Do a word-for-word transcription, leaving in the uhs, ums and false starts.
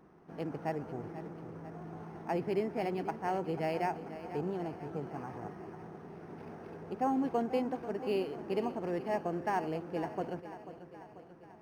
empezar el curso. A diferencia del año pasado, que ya era, tenía una exigencia mayor. Estamos muy contentos porque queremos aprovechar a contarles que las cuatro